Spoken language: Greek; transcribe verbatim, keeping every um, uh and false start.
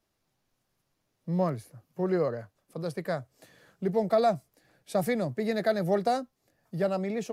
Μάλιστα. Πολύ ωραία. Φανταστικά. Λοιπόν, καλά. Σ' αφήνω. Πήγαινε κάνε βόλτα για να μιλήσω